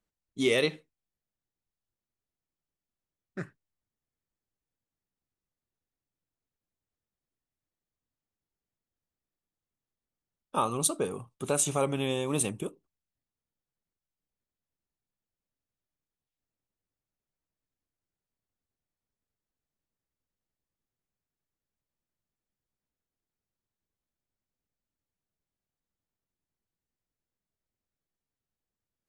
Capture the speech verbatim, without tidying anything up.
Ieri. Ah, non lo sapevo. Potresti farmene un esempio?